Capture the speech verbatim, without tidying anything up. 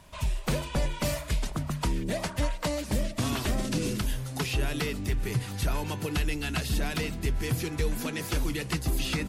Shale tepe, chao maponane ngana shale tepe, fionde ufane fya kuya teti fishe